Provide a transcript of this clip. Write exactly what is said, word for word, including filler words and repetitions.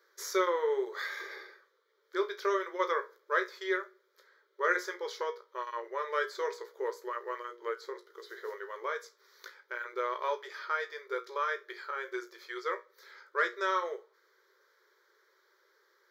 So we'll be throwing water right here. Very simple shot. Uh, one light source, of course, one light source because we have only one light. And uh, I'll be hiding that light behind this diffuser. Right now,